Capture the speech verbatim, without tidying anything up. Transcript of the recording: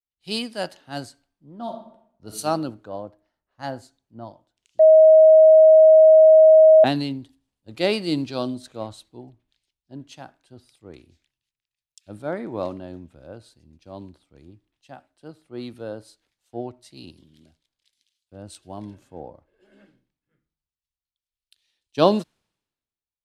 He that has not the Son of God has not. And in, again in John's Gospel and chapter three, a very well-known verse in John three, chapter three, verse fourteen, verse one four. John